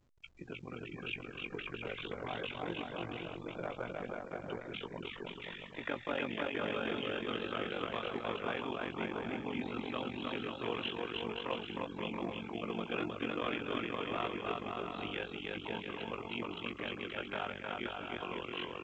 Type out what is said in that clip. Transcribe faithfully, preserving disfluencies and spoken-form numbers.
e das monarquias dos primeiros mais em campanha mobilização dos eleitores nos próximos domingos para uma grande vitória do lado da democracia e contra os partidos que querem atacar estes valores.